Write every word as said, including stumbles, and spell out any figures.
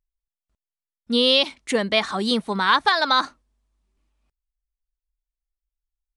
你准备好应付麻烦了吗？